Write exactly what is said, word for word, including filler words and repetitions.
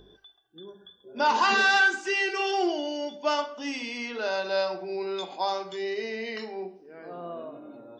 محاسنه فقيل له الحبيب